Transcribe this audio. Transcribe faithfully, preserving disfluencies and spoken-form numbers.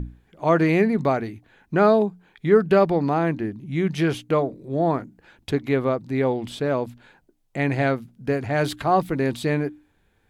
or to anybody. No, you're double-minded. You just don't want to give up the old self and have that has confidence in it